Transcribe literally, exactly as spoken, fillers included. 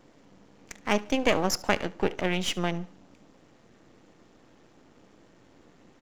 I think that was quite a good arrangement